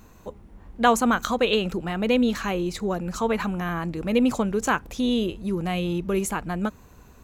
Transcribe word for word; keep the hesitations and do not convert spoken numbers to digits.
เราสมัครเข้าไปเองถูกไหมไม่ได้มีใครชวนเข้าไปทำงานหรือไม่ได้มีคนรู้จักที่อยู่ในบริษัทนั้นมา